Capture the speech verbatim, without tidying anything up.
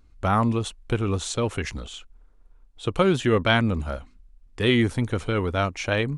boundless, pitiless selfishness. Suppose you abandon her. Dare you think of her without shame?